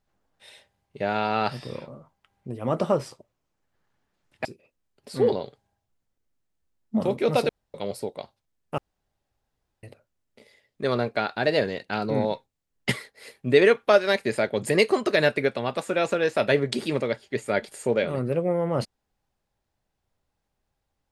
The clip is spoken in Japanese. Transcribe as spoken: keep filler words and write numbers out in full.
いやー、あとは、ヤマトハウス。うん。そうなの？まあ、東京建物まあそう。とかもそうか。でもなんか、あれだよね。あうん。の、デベロッパーじゃなくてさ、こう、ゼネコンとかになってくると、またそれはそれでさ、だいぶ激務とか聞くしさ、きつそうだよね。あゼロコンはまあ、